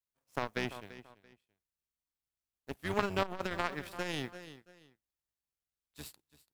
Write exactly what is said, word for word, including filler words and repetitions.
salvation. If you want to know whether or not you're saved, just